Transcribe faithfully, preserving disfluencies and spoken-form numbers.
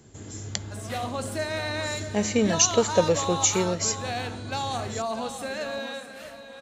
афина что с тобой случилось